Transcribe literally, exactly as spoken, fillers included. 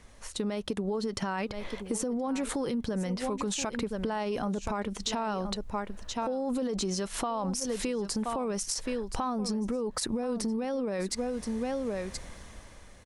To make it watertight is a wonderful implement for constructive play on the part of the child. Whole villages of farms, fields and forests, ponds and brooks, roads and railroads,